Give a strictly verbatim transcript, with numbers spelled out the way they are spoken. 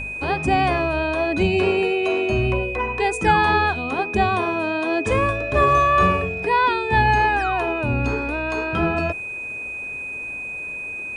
tell me the star of golden light color.